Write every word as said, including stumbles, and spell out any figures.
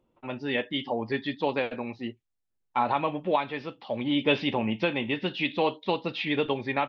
他们自己的地头就去做这些东西啊，他们不不完全是统一一个系统，你这你就是去做做这区的东西，那